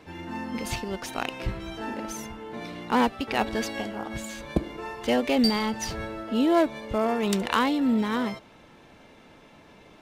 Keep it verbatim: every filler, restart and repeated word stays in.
I guess he looks like this. I wanna pick up those petals. They'll get mad. You are boring, I am not.